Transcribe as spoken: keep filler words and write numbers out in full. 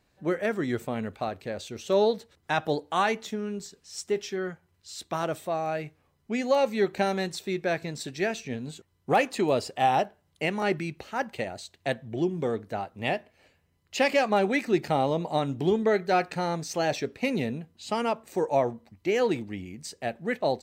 wherever your finer podcasts are sold. Apple iTunes, Stitcher, Spotify. We love your comments, feedback, and suggestions. Write to us at mibpodcast at bloomberg dot net. Check out my weekly column on bloomberg dot com slash opinion. Sign up for our daily reads at ritholtz